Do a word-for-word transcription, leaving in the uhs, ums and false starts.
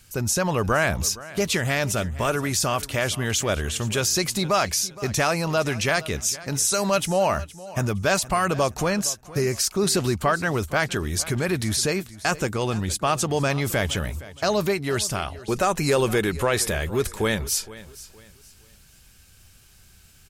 than similar brands. Get your hands on buttery soft cashmere sweaters from just sixty bucks, Italian leather jackets, and so much more. And the best part about Quince, they exclusively partner with factories committed to safe, ethical, and responsible manufacturing. Elevate your style without the elevated price tag with Quince.